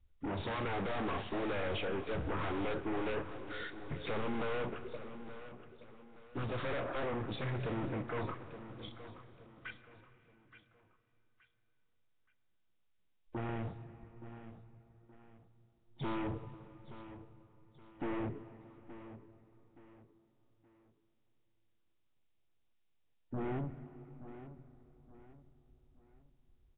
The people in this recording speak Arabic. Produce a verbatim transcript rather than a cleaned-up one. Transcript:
مصانع بقى مقفولة، شركات، محلات، مولات، الكلام ده يتفرق طبعا مساحة الكوكب. مم. مم. مم. مم.